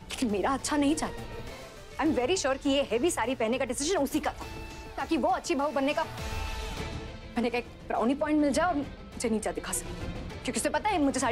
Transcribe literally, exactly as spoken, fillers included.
लेकिन मेरा अच्छा नहीं चाहती। आई एम वेरी श्योर कि ये हेवी साड़ी पहनने का डिसीजन उसी का था, ताकि वो अच्छी बहू बनने का बनने का एक ब्राउनी पॉइंट मिल जाए और मुझे नीचा दिखा सके, क्योंकि उसे पता है मुझे